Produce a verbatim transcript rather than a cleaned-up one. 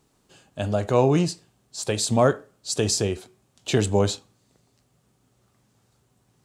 And like always, stay smart, stay safe. Cheers, boys.